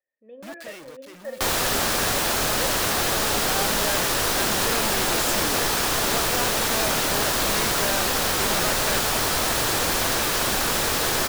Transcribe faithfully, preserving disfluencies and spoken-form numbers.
നിങ്ങളുടെ